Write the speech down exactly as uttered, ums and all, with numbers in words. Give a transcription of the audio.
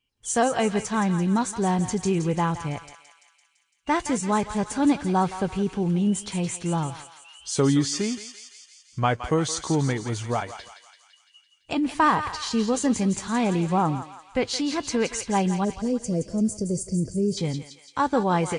So over time we must learn to do without it. That is why platonic love for people means chaste love. So you see, my poor schoolmate was right. In fact, she wasn't entirely wrong, but she had to explain why Plato comes to this conclusion, otherwise it